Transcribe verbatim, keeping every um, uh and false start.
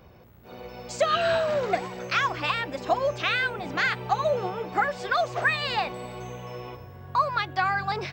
Soon, I'll have this whole town as my own personal spread. Oh, my darling,